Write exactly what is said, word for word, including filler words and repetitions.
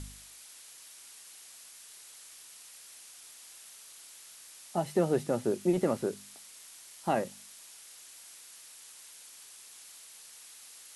あ、知ってます、知ってます。見てます。はい。